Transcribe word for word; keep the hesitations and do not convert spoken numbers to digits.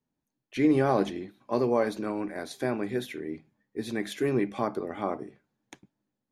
Genealogy, otherwise known as family history, is an extremely popular hobby.